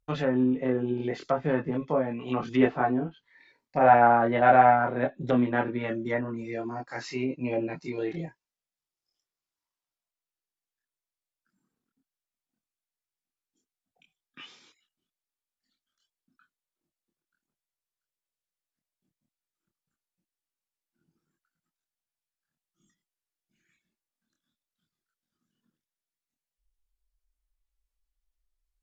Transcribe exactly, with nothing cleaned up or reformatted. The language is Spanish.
el, el espacio de tiempo en unos diez años para llegar a re- dominar bien, bien un idioma casi nivel nativo, diría.